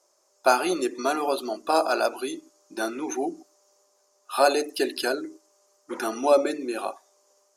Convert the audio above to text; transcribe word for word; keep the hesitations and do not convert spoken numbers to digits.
Paris n'est malheureusement pas à l'abri d'un nouveau Khaled Kelkal ou d'un Mohamed Merah.